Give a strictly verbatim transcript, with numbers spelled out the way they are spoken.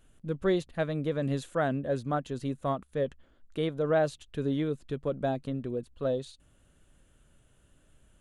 The priest, having given his friend as much as he thought fit, gave the rest to the youth to put back into its place.